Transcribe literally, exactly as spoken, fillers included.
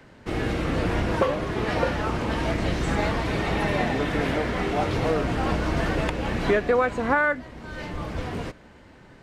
You have to watch the herd.